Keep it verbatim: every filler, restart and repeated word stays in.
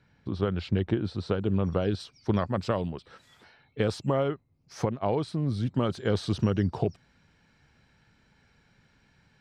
So eine Schnecke ist es, seitdem man weiß, wonach man schauen muss. Erstmal von außen sieht man als erstes mal den Kopf.